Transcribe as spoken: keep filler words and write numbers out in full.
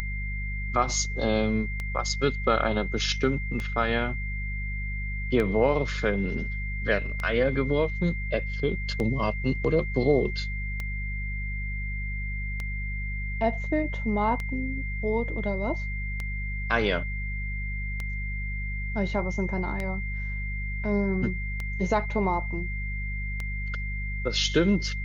Was, ähm, was wird bei einer bestimmten Feier geworfen? Werden Eier geworfen, Äpfel, Tomaten oder Brot? Äpfel, Tomaten, Brot oder was? Eier. Oh, ich habe es sind keine Eier. Hm. Ähm, ich sag Tomaten. Das stimmt.